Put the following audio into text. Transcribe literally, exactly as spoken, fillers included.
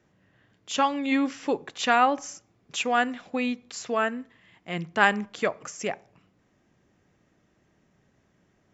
Chong You Fook Charles Chuang Hui Tsuan and Tan Keong Saik